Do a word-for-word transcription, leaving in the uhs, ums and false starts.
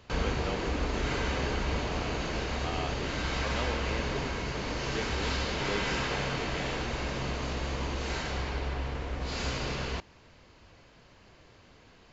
with no uh, Carmelo Anthony, Rick Lakers once again.